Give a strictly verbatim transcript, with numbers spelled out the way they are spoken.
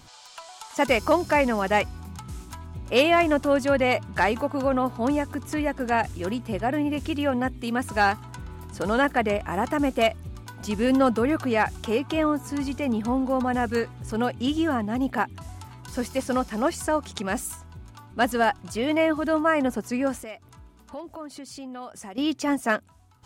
さて今回の話題、 エーアイ の登場で外国語の翻訳通訳がより手軽にできるようになっていますが、その中で改めて自分の努力や経験を通じて日本語を学ぶその意義は何か、そしてその楽しさを聞きます。まずはじゅうねんほど前の卒業生、香港出身のサリー・チャンさん。